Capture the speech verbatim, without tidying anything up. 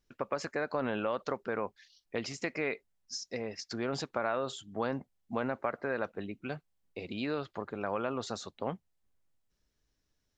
el papá se queda con el otro, pero el chiste que eh, estuvieron separados buen, buena parte de la película, heridos porque la ola los azotó.